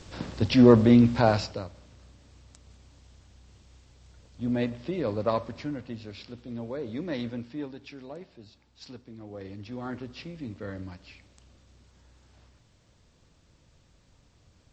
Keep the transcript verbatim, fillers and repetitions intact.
that you are being passed up. You may feel that opportunities are slipping away. You may even feel that your life is slipping away and you aren't achieving very much.